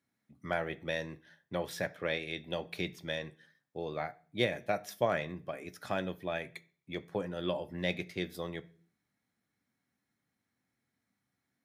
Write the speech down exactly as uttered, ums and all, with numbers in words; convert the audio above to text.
married men, no separated, no kids men, all that. Yeah, that's fine, but it's kind of like you're putting a lot of negatives on your